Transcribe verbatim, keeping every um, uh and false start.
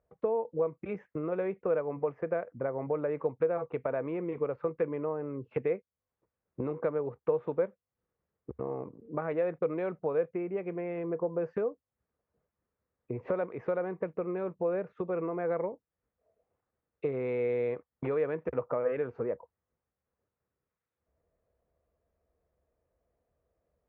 gustó One Piece, no lo he visto. Dragon Ball Z, Dragon Ball la vi completa, aunque para mí en mi corazón terminó en G T. Nunca me gustó Super. No, más allá del torneo del poder, te diría que me, me convenció. Y, sola, y solamente el torneo del poder, Super no me agarró. Eh, y obviamente los Caballeros del Zodiaco.